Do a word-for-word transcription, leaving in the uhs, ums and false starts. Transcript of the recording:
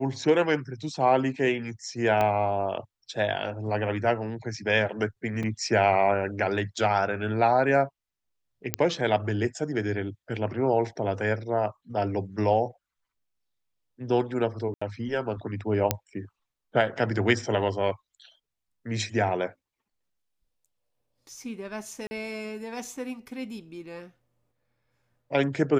propulsione mentre tu sali che inizia, cioè la gravità comunque si perde, quindi inizia a galleggiare nell'aria e poi c'è la bellezza di vedere il- per la prima volta la Terra dall'oblò, non di una fotografia, ma con i tuoi occhi. Cioè, capito, questa è la cosa micidiale. Sì, deve essere, deve essere incredibile. Anche per